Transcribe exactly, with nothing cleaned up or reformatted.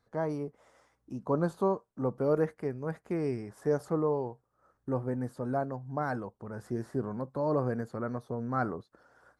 calle. Y con esto lo peor es que no es que sea solo los venezolanos malos, por así decirlo, no todos los venezolanos son malos,